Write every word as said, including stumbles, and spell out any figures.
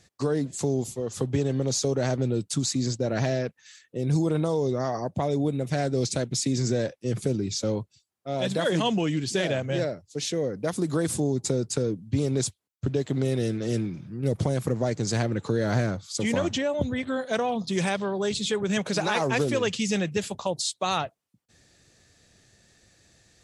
grateful for, for being in Minnesota, having the two seasons that I had. And who would have known, I, I probably wouldn't have had those type of seasons at, in Philly. So uh, it's very humble of you to say yeah, that, man. Yeah, for sure. Definitely grateful to to be in this predicament and, and you know, playing for the Vikings and having the career I have so Do you far. know Jalen Reagor at all? Do you have a relationship with him? Because I, really. I feel like he's in a difficult spot.